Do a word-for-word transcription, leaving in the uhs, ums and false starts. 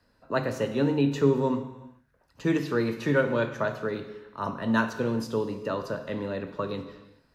Like I said, you only need two of them, two to three. If two don't work, try three. Um, and that's going to install the Delta emulator plugin.